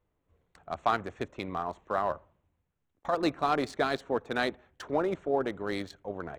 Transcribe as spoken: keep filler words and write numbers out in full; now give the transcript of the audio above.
uh, five to fifteen miles per hour. Partly cloudy skies for tonight, twenty-four degrees overnight.